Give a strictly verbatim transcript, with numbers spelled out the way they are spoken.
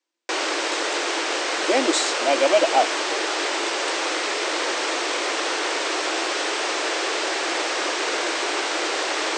Venus na gaba da Earth.